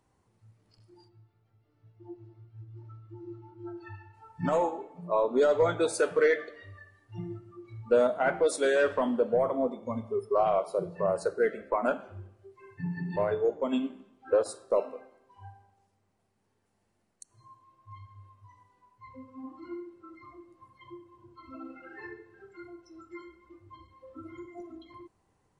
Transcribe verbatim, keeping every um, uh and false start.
Now uh, we are going to separate the aqueous layer from the bottom of the conical flower, sorry, uh, separating funnel by opening the stopper.